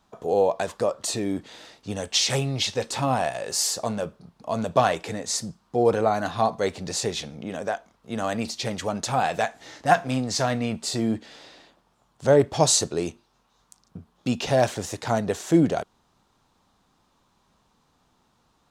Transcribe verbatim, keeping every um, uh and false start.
or I've got to, you know, change the tires on the on the bike, and it's borderline a heartbreaking decision. You know that you know I need to change one tire. That that means I need to very possibly be careful of the kind of food I